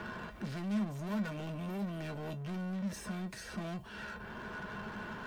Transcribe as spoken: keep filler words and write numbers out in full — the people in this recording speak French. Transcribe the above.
Je mets aux voix l'amendement numéro deux mille cinq cent